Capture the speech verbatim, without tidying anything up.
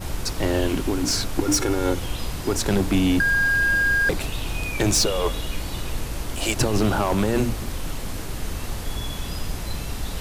and what's what's gonna what's gonna be like. And so he tells him how, man,